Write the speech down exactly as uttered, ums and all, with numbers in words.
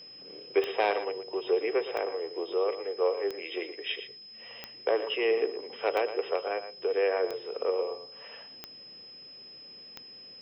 به سرمایه گذاری و سرمایه گذار نگاه ویژه‌ای بشه، بلکه فقط به فقط داره از